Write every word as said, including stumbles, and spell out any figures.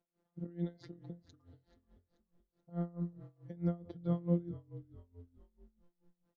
Very nice looking. Um, and now to download it.